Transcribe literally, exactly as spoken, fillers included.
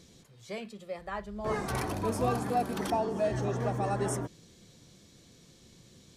Gente, de verdade, mostra. Pessoal, estou aqui com o Paulo Betti hoje para falar desse